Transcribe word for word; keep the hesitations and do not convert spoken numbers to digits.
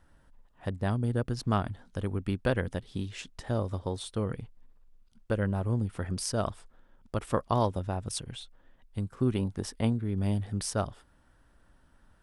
had now made up his mind that it would be better that he should tell the whole story. Better not only for himself, but for all the Vavasors, including this angry man himself.